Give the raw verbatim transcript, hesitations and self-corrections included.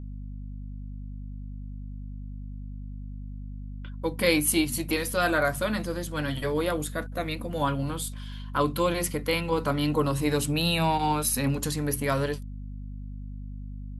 Ok, sí, sí, tienes toda la razón. Entonces, bueno, yo voy a buscar también como algunos autores que tengo, también conocidos míos, eh, muchos investigadores